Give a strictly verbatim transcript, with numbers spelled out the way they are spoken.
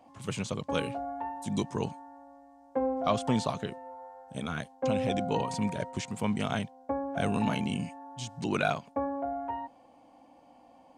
professional soccer player to go pro. I was playing soccer, and I trying to head the ball. Some guy pushed me from behind. I ruined my knee, just blew it out.